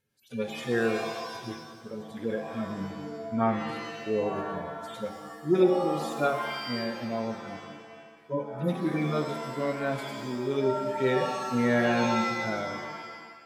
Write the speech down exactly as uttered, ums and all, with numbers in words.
to share with us to get it having non-world events. So really cool stuff and, and all of that. Well, thank you very much for joining us. We really appreciate it. And uh,